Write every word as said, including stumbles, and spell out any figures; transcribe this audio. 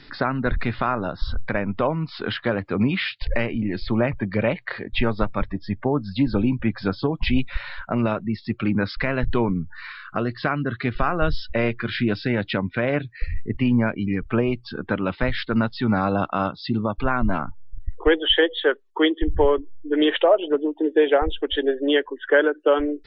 Alexander Kefalas, trent'ons skeletonist, è il sulet grec che ha partecipato agli Olimpics a Sochi nella disciplina skeleton. Alexander Kefalas è cresciuto a Cianfer e tinha il plet per la festa nazionale a Silvaplana. Questo è quindi un po' la mia storia degli ultimi dieci anni, che c'è nel mio skeleton.